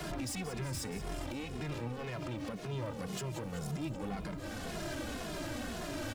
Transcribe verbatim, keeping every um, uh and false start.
इसी वजह से एक दिन उन्होंने अपनी पत्नी और बच्चों को नजदीक बुलाकर